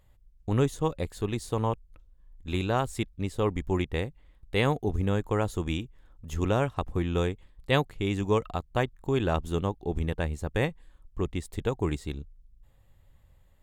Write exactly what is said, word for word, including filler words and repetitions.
ঊনৈশ একচল্লিশ চনত লীলা চিটনিছৰ বিপৰীতে তেওঁ অভিনয় কৰা ছবি ঝূলা-ৰ সাফল্যই তেওঁক সেই যুগৰ আটাইতকৈ লাভজনক অভিনেতা হিচাপে প্ৰতিষ্ঠিত কৰিছিল।